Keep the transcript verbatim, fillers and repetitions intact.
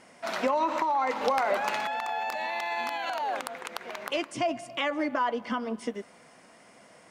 Your hard work. Yeah. It takes everybody coming to the